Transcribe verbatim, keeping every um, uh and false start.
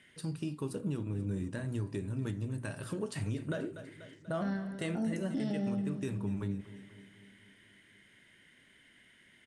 trong khi có rất nhiều người người ta nhiều tiền hơn mình nhưng người ta không có trải nghiệm đấy. Đó, À, thì em thấy là ok. cái việc mà tiêu tiền của mình